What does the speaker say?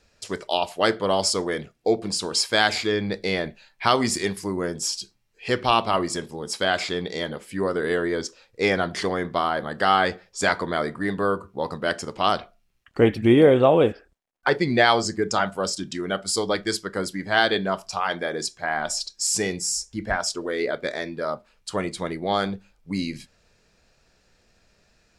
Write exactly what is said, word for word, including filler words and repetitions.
with Off-White, but also in open source fashion, and how he's influenced hip hop, how he's influenced fashion, and a few other areas. And I'm joined by my guy, Zach O'Malley Greenberg. Welcome back to the pod. Great to be here as always. I think now is a good time for us to do an episode like this because we've had enough time that has passed since he passed away at the end of twenty twenty-one. We've